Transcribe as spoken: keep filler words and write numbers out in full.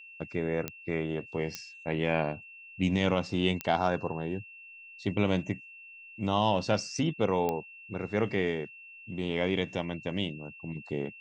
hay que ver que pues haya dinero así en caja de por medio. Simplemente, no, o sea, sí, pero me refiero que me llega directamente a mí, ¿no? Es como que